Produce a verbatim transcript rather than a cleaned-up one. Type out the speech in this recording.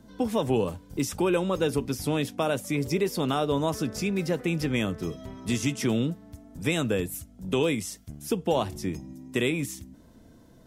Por favor, escolha uma das opções para ser direcionado ao nosso time de atendimento. Digite um, vendas, dois, suporte, três,